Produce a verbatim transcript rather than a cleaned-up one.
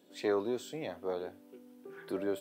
şey oluyorsun ya böyle duruyorsun.